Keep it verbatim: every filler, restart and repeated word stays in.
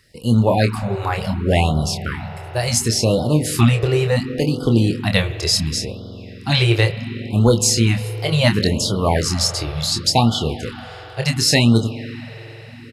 in what I call my awareness bank. That is to say, I don't fully believe it, but equally I don't dismiss it. I leave it and wait to see if any evidence arises to substantiate it. I did the same with